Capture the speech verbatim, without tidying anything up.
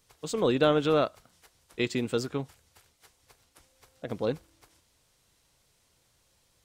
What's the melee damage of that? eighteen physical. I complain.